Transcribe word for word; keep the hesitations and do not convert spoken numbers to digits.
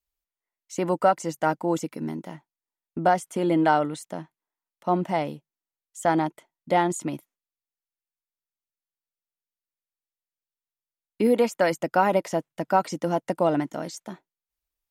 Sivu kaksisataakuusikymmentä. Bastillin laulusta. Pompeii. Sanat Dan Smith. yhdestoista kahdeksatta kaksituhattakolmetoista.